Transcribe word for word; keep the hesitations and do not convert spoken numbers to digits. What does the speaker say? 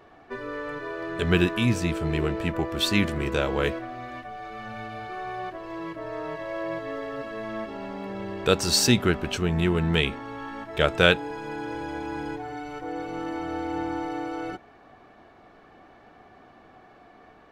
It made it easy for me when people perceived me that way. That's a secret between you and me. Got that?